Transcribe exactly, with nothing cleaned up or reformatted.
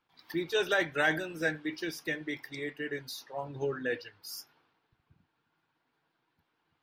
Creatures like dragons and witches can be created in Stronghold legends.